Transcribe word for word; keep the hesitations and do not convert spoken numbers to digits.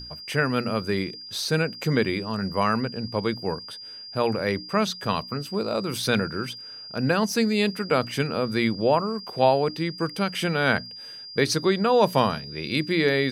Chairman of the Senate Committee on Environment and Public Works, held a press conference with other senators announcing the introduction of the Water Quality Protection Act, basically nullifying the E P A's